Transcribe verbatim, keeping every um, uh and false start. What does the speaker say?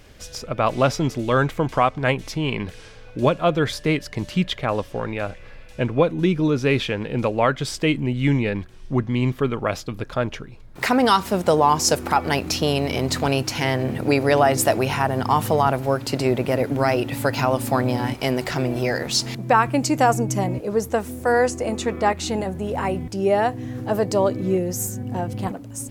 about lessons learned from Prop nineteen, what other states can teach California, and what legalization in the largest state in the union would mean for the rest of the country. Coming off of the loss of Prop nineteen in twenty ten, we realized that we had an awful lot of work to do to get it right for California in the coming years. Back in two thousand ten, it was the first introduction of the idea of adult use of cannabis.